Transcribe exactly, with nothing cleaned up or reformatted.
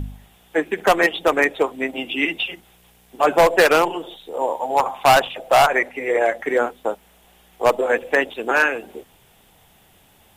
Especificamente também sobre meningite, nós alteramos uma faixa etária, que é a criança, o adolescente, né,